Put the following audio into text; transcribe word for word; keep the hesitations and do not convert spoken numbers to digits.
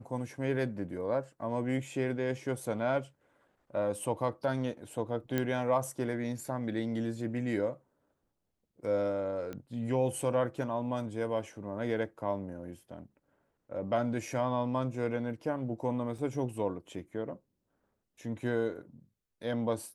konuşmayı reddediyorlar. Ama büyük şehirde yaşıyorsan eğer e, sokaktan ge- sokakta yürüyen rastgele bir insan bile İngilizce biliyor. E, Yol sorarken Almanca'ya başvurmana gerek kalmıyor o yüzden. E, Ben de şu an Almanca öğrenirken bu konuda mesela çok zorluk çekiyorum. Çünkü en basit